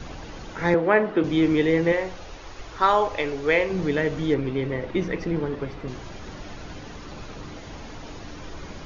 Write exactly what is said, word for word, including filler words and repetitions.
I want to be a millionaire. How and when will I be a millionaire? Is actually one question.